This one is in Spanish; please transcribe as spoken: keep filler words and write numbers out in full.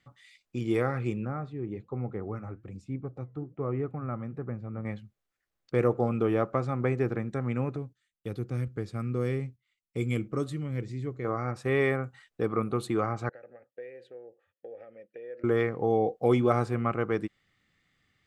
y llegas al gimnasio y es como que, bueno, al principio estás tú todavía con la mente pensando en eso, pero cuando ya pasan veinte treinta minutos, ya tú estás empezando eh, en el próximo ejercicio que vas a hacer, de pronto si vas a sacar más peso, o vas a meterle, o hoy vas a hacer más repeticiones.